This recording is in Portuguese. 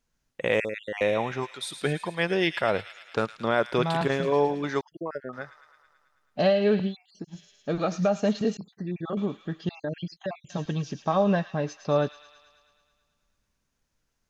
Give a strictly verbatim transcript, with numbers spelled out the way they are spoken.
É, é um jogo que eu super recomendo aí, cara. Tanto não é à toa que Massa. ganhou o jogo do ano, né? É, eu vi isso. Eu gosto bastante desse tipo de jogo, porque além de ter a missão principal, né, com a história